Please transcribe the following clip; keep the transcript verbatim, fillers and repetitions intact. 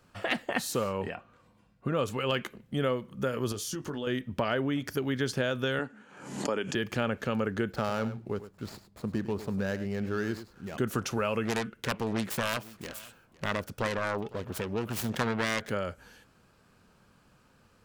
So yeah. Who knows? Like, you know, that was a super late bye week that we just had there, but it did kind of come at a good time with just some people with some nagging injuries. Yep. Good for Terrell to get a couple of weeks off. Yes. Not have to play it all. Like we said, Wilkerson coming back. Uh,